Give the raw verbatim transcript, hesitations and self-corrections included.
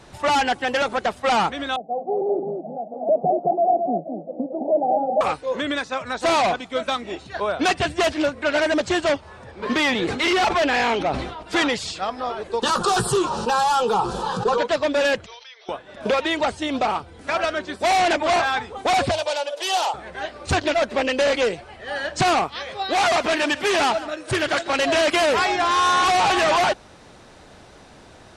Furaha na tuendelee kupata furaha. Mimi na Mimi na shabiki wenzangu. Mechi zetu tunatangaza michezo mbili. Hii hapa na Yanga. Finish. Yakosi na Yanga. Watoto kombe letu. Ndio bingwa Simba. Kabla mechi wao na wao sana bwana mpira. Sisi tunataka tupande ndege. Sawa? Wao wapande mpira, sisi tunataka tupande ndege.